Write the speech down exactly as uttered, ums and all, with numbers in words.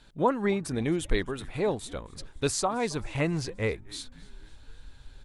One reads in the newspapers of hailstones the size of hens' eggs.